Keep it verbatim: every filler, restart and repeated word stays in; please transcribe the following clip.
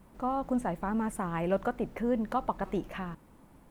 ก็คุณสายฟ้ามาสายรถก็ติดขึ้นก็ปกติค่ะ